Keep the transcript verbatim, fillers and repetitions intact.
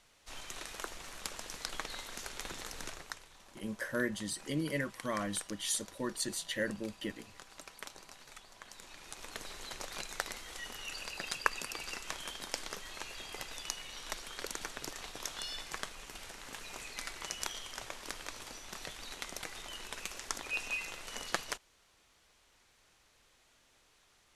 It encourages any enterprise which supports its charitable giving.